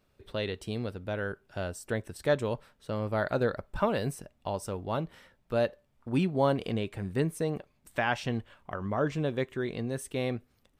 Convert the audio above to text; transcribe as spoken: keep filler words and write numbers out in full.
played a team with a better uh, strength of schedule. Some of our other opponents also won, but we won in a convincing fashion. Our margin of victory in this game